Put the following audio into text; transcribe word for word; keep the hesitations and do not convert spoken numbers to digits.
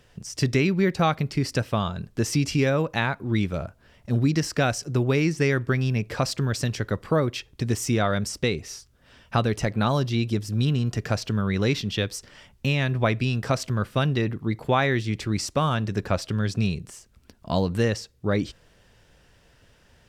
Today we are talking to Stefan, the C T O at Riva, and we discuss the ways they are bringing a customer-centric approach to the C R M space, how their technology gives meaning to customer relationships, and why being customer-funded requires you to respond to the customer's needs. All of this right here.